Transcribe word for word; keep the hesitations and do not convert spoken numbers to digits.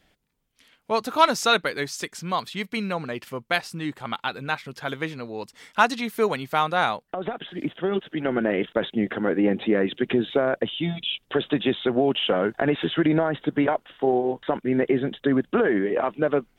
Well, to kind of celebrate those six months, you've been nominated for Best Newcomer at the National Television Awards. How did you feel when you found out? I was absolutely thrilled to be nominated for Best Newcomer at the N T As because uh, a huge, prestigious award show, and it's just really nice to be up for something that isn't to do with Blue. I've never